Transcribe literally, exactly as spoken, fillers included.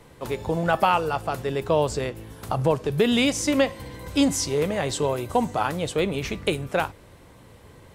che con una palla fa delle cose a volte bellissime, insieme ai suoi compagni, ai suoi amici, entra